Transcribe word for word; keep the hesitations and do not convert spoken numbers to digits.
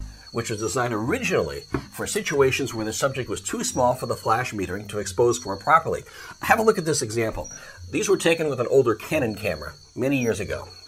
which was designed originally for situations where the subject was too small for the flash metering to expose for properly. Have a look at this example. These were taken with an older Canon camera many years ago.